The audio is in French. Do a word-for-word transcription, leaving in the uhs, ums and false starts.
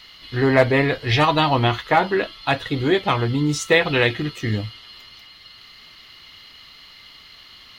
Le label Jardin remarquable attribué par le ministère de la Culture.